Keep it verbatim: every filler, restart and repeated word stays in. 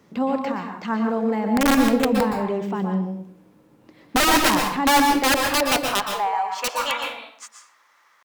โทษค่ะทางโรงแรมไม่มีนโยบายรีฟันด์นอกจากท่านได้เข้ามาพักแล้วเช็คอิน